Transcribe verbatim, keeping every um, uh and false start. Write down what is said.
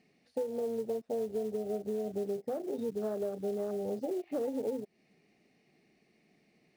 Seulement mes enfants viennent de revenir de l'école et je dois leur donner à manger.